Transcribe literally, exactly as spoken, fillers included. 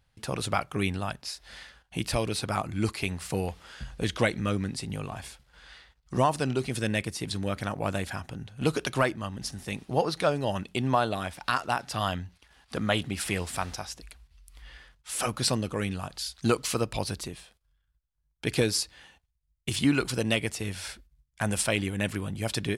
He told us about green lights. He told us about looking for those great moments in your life. Rather than looking for the negatives and working out why they've happened, look at the great moments and think, what was going on in my life at that time that made me feel fantastic? Focus on the green lights. Look for the positive. Because if you look for the negative and the failure in everyone, you have to do